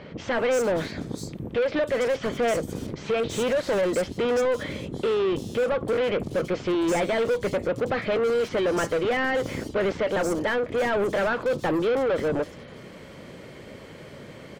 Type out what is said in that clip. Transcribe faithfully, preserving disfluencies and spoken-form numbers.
Sabremos qué es lo que debes hacer, si hay giros en el destino y qué va a ocurrir, porque si hay algo que te preocupa, Géminis, en lo material, puede ser la abundancia, un trabajo, también nos lo...